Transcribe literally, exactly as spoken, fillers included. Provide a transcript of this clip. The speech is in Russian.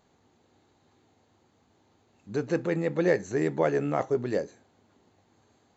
дтп не блядь заебали нахуй блядь